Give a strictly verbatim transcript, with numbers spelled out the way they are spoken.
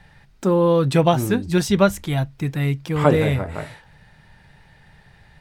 と女バス、うん、女子バスケやってた影響で、はいはいはいはい、